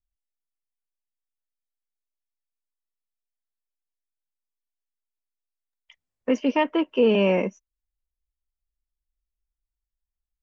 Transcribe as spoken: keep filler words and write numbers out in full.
Pues fíjate que